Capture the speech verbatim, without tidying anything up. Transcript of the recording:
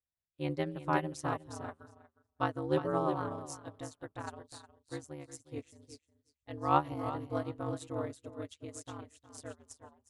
He indemnified himself, however, by the liberal allowance of desperate battles, grisly executions, and raw head and bloody bone stories with which he astonished the servants.